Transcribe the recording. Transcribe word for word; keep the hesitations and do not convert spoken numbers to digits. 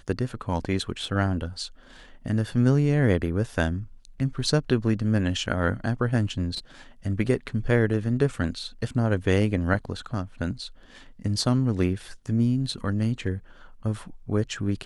the difficulties which surround us, and a familiarity with them imperceptibly diminish our apprehensions and beget comparative indifference, if not a vague and reckless confidence, in some relief, the means or nature of which we